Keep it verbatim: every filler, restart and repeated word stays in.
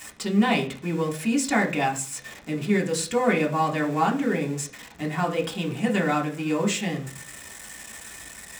Tonight we will feast our guests and hear the story of all their wanderings and how they came hither out of the ocean.